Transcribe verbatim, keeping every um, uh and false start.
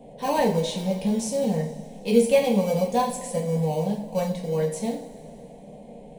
How I wish you had come sooner. It is getting a little dusk, said Romola, going towards him.